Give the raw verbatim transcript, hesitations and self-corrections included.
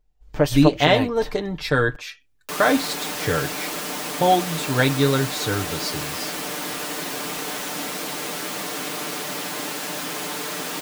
The Anglican Church, Christ Church, holds regular services.